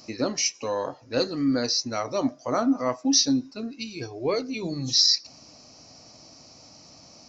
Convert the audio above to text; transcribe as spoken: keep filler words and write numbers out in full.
Sidi d amecṭuḥ, d alemmas neɣ d ameqqran ɣef usentel i yehwan i umeskti.